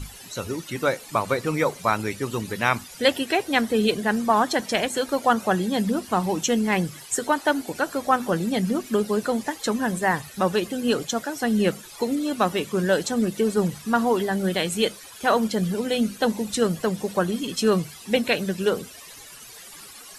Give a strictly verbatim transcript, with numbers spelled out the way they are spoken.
sở hữu trí tuệ, bảo vệ thương hiệu và người tiêu dùng Việt Nam. Lễ ký kết nhằm thể hiện gắn bó chặt chẽ giữa cơ quan quản lý nhà nước và hội chuyên ngành, sự quan tâm của các cơ quan quản lý nhà nước đối với công tác chống hàng giả, bảo vệ thương hiệu cho các doanh nghiệp cũng như bảo vệ quyền lợi cho người tiêu dùng mà hội là người đại diện. Theo ông Trần Hữu Linh, Tổng cục trưởng Tổng cục Quản lý thị trường, bên cạnh lực lượng